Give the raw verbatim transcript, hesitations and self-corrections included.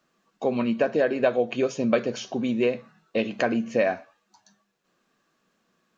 Komunitateari dagokio zenbait eskubide egikaritzea.